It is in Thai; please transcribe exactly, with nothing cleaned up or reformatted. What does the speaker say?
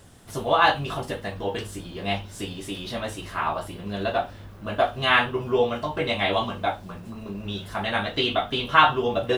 สมมติว่ามีคอนเซ็ปต์แต่งตัวเป็นสียังไงสีสีใช่ไหมสีขาวกับสีน้ำเงินแล้วแบบเหมือนแบบงานรวมๆมันต้องเป็นยังไงว่าเหมือนแบบเหมือนมึงมึงมีคำแนะนำไหมธีมแบบธีมภาพรวมแบบเดิ